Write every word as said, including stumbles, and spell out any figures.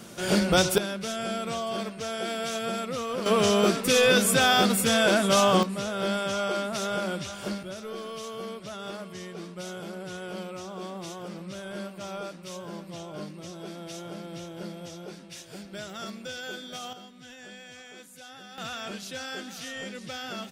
بتبرار برود تزر سلامت برو ببین برار مقد و قامت به همدلله سر شمشیر بخ